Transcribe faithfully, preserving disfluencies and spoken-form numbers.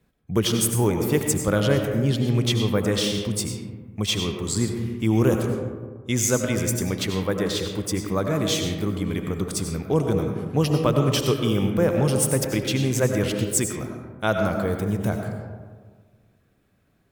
Большинство инфекций поражает нижние мочевыводящие пути, мочевой пузырь и уретру. Из-за близости мочевыводящих путей к влагалищу и другим репродуктивным органам можно подумать, что И М П может стать причиной задержки цикла. Однако это не так.